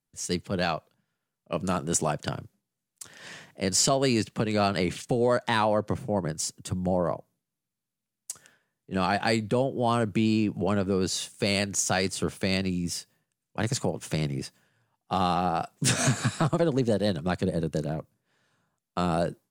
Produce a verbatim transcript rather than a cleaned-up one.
they put out of Not in This Lifetime. And Sully is putting on a four-hour performance tomorrow. You know, I, I don't want to be one of those fan sites or fannies. I guess call it fannies. Uh, I'm going to leave that in. I'm not going to edit that out. Uh,